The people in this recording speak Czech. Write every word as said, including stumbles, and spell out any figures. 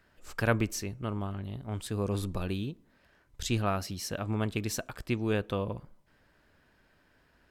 v krabici normálně, on si ho rozbalí, přihlásí se a v momentě, kdy se aktivuje to